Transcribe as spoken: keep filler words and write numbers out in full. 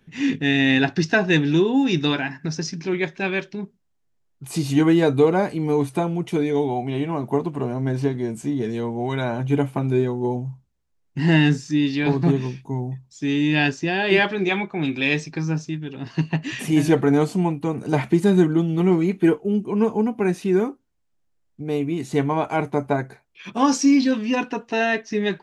Eh, las pistas de Blue y Dora. No sé si te lo llegaste a ver tú. Sí, sí, yo veía a Dora y me gustaba mucho Diego Go. Mira, yo no me acuerdo, pero mi mamá me decía que sí, que Diego Go era, yo era fan de Diego Go. Sí, yo. Oh, Diego Go. Sí, hacía, ya aprendíamos como inglés y cosas así, pero. Sí, sí, aprendimos un montón. Las pistas de Bloom no lo vi, pero un- uno, uno parecido, maybe, se llamaba Art Attack. Oh, sí, yo vi Art Attack, sí me